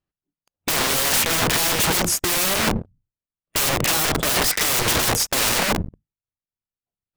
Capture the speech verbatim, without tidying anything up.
Irrational consciousness theory and complex consciousness theory.